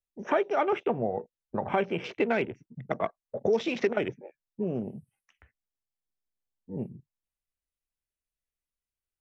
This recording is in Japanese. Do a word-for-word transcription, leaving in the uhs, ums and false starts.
最近あの人もなんか配信してないですね。なんか更新してないですね。うん。うん。